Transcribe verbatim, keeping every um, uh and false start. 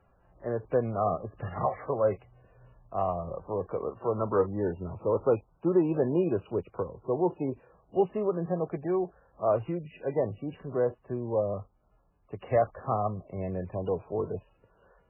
and it's been uh, it's been out for like uh, for a, for a number of years now. So it's like, do they even need a Switch Pro? So we'll see. We'll see what Nintendo could do. Uh, huge again, huge congrats to uh, to Capcom and Nintendo for this